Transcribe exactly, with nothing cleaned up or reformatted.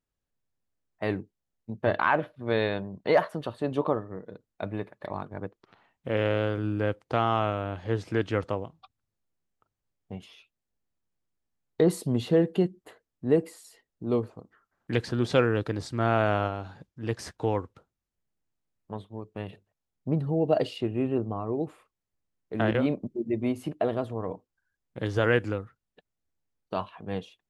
حلو. انت عارف آه، ايه احسن شخصية جوكر قابلتك او عجبتك؟ اللي بتاع هيث ليدجر طبعا. ماشي. اسم شركة ليكس لوثر. ليكس لوثر كان اسمها ليكس كورب. مظبوط ماشي. مين هو بقى الشرير المعروف اللي ايوه، بي... اللي بيسيب الغاز وراه؟ ذا ريدلر. صح ماشي.